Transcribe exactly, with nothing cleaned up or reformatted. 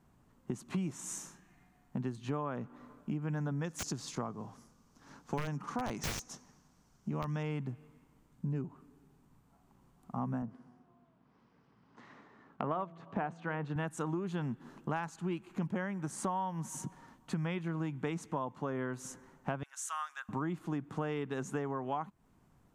his peace, and his joy, even in the midst of struggle. For in Christ you are made new. Amen. I loved Pastor Anjanette's allusion last week, comparing the Psalms to Major League Baseball players having a song that briefly played as they were walking